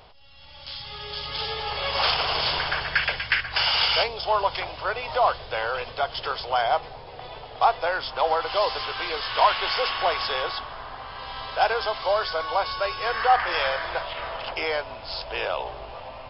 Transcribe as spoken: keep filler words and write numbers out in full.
Things were looking pretty dark there in Dexter's lab, but there's nowhere to go that could be as dark as this place is. That is, of course, unless they end up in Inspill.